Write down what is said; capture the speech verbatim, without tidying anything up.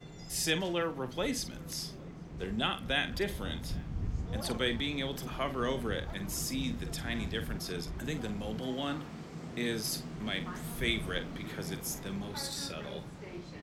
similar replacements. They're not that different. And so by being able to hover over it and see the tiny differences, I think the mobile one is my favorite because it's the most subtle.